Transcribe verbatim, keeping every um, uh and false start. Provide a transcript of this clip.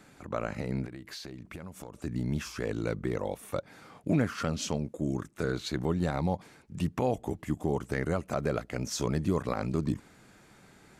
Barbara Hendricks e il pianoforte di Michel Béroff. Una chanson courte, se vogliamo, di poco più corta in realtà della canzone di Orlando di